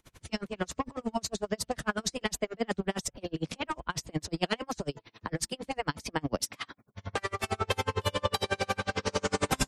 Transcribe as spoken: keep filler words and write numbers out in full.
cielos poco nubosos o despejados y las temperaturas en ligero ascenso. Llegaremos hoy a los quince de máxima en Huesca.